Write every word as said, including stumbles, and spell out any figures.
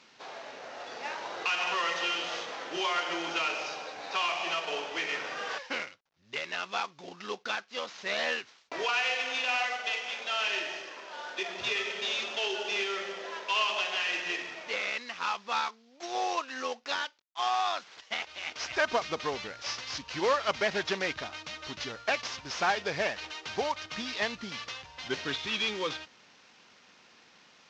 And persons who are losers talking about winning. Then have a good look at yourself. While we are making noise, the P N P out there organizing. Then have a good look at us. Step up the progress. Secure a better Jamaica. Put your X beside the head. Vote P N P. The proceeding was